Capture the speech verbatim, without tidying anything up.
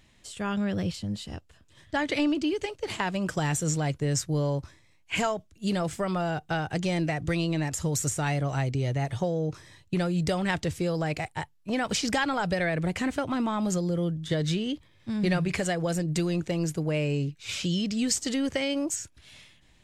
strong relationship. Doctor Amy, do you think that having classes like this will help, you know, from a, a again, that bringing in that whole societal idea, that whole, you know, you don't have to feel like, I, I, you know, she's gotten a lot better at it, but I kind of felt my mom was a little judgy, mm-hmm. you know, because I wasn't doing things the way she'd used to do things.